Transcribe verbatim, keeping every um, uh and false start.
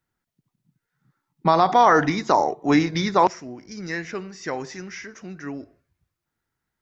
马拉巴尔狸藻为狸藻属一年生小型食虫植物。